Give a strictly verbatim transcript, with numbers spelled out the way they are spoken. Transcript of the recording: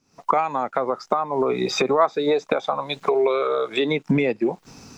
Cana Kazahstanului serioasă este așa numitul venit mediu,